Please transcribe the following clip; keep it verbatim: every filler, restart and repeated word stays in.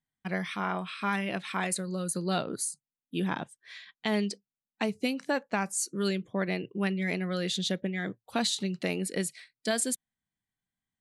matter how high of highs or lows of lows you have. And I think that that's really important when you're in a relationship and you're questioning things is, does this